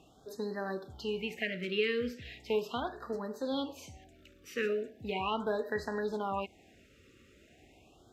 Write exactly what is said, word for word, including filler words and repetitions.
me to like do these kind of videos, so it's kind of a coincidence. So yeah, but for some reason I always